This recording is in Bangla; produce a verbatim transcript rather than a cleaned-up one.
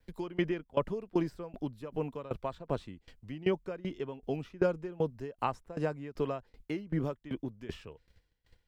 কর্মীদের কঠোর পরিশ্রম উদযাপন করার পাশাপাশি বিনিয়োগকারী এবং অংশীদারদের মধ্যে আস্থা জাগিয়ে তোলা এই বিভাগটির উদ্দেশ্য।